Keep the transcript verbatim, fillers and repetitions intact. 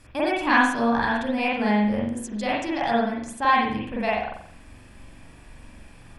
In the castle, after they had landed, the subjective element decidedly prevailed.